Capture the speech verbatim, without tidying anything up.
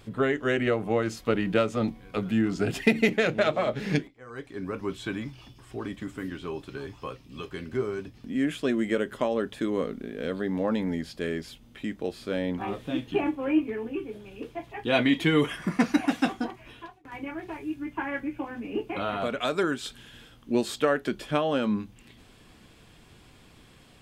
great radio voice, but he doesn't abuse it. You know? Eric in Redwood City, forty-two fingers old today, but looking good. Usually we get a call or two uh, every morning these days, people saying, oh, thank you. I can't believe you're leaving me. Yeah, me too. I never thought you'd retire before me. uh, but others will start to tell him,